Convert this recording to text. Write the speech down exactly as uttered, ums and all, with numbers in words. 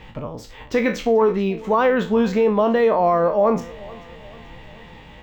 Tickets for the Flyers Blues game Monday are on